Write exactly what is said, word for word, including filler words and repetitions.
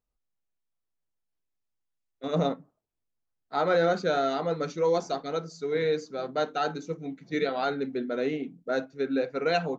آه. عمل يا باشا، عمل مشروع وسع قناة السويس، بقى بقت تعدي سفن كتير يا معلم بالملايين، بقت في ال- في الرايح